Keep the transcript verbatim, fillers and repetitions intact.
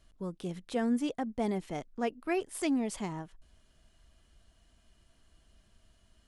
We'll give Jonesy a benefit like great singers have.